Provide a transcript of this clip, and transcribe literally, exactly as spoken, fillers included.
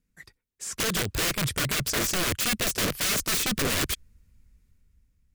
Schedule package pickups and see the cheapest and fastest shipping option.